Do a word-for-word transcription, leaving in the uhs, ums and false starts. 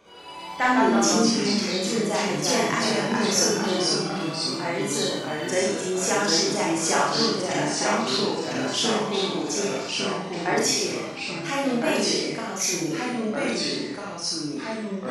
当你的亲情沉浸在眷爱的目送中，儿子则已经消失在小路的深处疏忽不见，而且他用背影告诉你，他用背影告诉你。